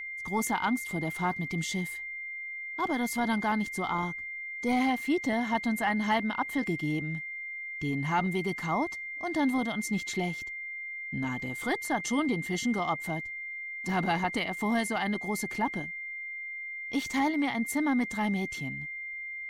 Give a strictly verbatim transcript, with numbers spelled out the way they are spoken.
Große Angst vor der Fahrt mit dem Schiff. Aber das war dann gar nicht so arg. Der Herr Fiete hat uns einen halben Apfel gegeben. Den haben wir gekaut und dann wurde uns nicht schlecht. Na, der Fritz hat schon den Fischen geopfert. Dabei hatte er vorher so eine große Klappe. Ich teile mir ein Zimmer mit drei Mädchen.